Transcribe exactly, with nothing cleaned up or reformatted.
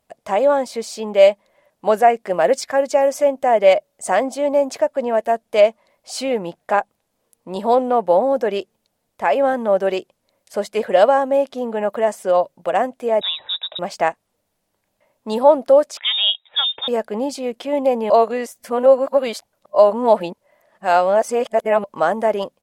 台湾出身で、モザイクマルチカルチャールセンターでさんじゅうねん近くにわたって週みっか、日本の盆踊り、台湾の踊り、そしてフラワーメイキングのクラスをボランティアでしました。日本統治せんきゅうひゃくにじゅうきゅうねんにオーグストのゴグシオンオフィン、合わせたてらマンダリン、